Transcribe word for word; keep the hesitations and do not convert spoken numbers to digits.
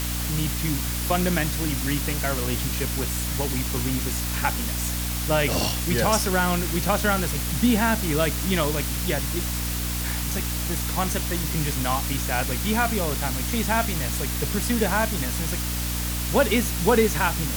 need to fundamentally rethink our relationship with what we believe is happiness. Like oh, we yes. toss around, we toss around this like be happy, like you know, like yeah, it, it's like this concept that you can just not be sad, like be happy all the time, like chase happiness, like the pursuit of happiness. And it's like, what is what is happiness?